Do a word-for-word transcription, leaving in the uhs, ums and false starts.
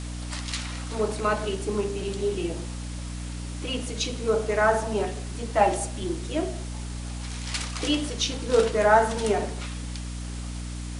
Вот, смотрите, мы перевели тридцать четвёртый размер, деталь спинки, тридцать четвёртый размер